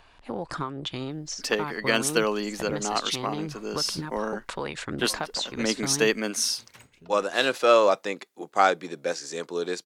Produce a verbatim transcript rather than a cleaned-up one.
It will come, James. Take God against willing, their leagues that are not responding to this, or from just the making statements. Well, the N F L, I think, will probably be the best example of this